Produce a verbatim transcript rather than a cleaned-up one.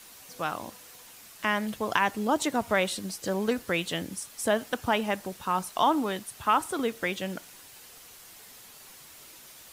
as well. And we'll add logic operations to the loop regions so that the playhead will pass onwards past the loop region